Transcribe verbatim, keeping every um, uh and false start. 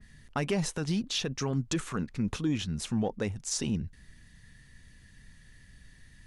I guess that each had drawn different conclusions from what they had seen.